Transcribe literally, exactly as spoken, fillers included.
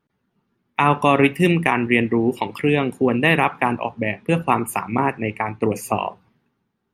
อัลกอริทึมการเรียนรู้ของเครื่องควรได้รับการออกแบบเพื่อความสามารถในการตรวจสอบ